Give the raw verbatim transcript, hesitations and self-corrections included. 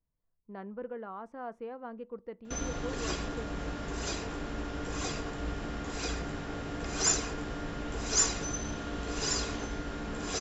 நண்பர்கள் ஆசை ஆசையா வாங்கி கொடுத்த டிவியை போய்